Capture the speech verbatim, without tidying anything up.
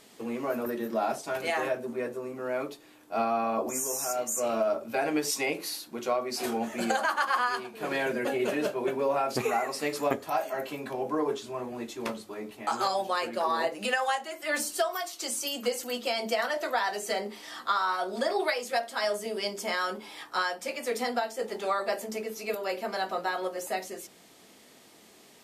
the lemur. I know they did last time yeah. that they had the, we had the lemur out. Uh, we will have uh, venomous snakes, which obviously won't be, be coming out of their cages, but we will have some rattlesnakes. We'll have Tut, our king cobra, which is one of only two on display in Canada. Oh my God! Cool. You know what? There's so much to see this weekend down at the Radisson. Uh, Little Ray's Reptile Zoo in town. Uh, tickets are ten bucks at the door. I've got some tickets to give away coming up on Battle of the Sexes.